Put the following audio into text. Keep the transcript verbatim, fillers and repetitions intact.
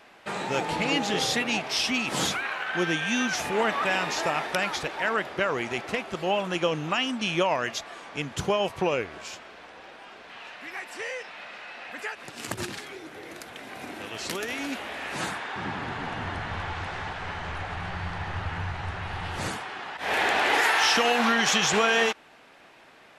The Kansas City Chiefs with a huge fourth down stop thanks to Eric Berry. They take the ball and they go ninety yards in twelve plays. Lee. Shoulders his way.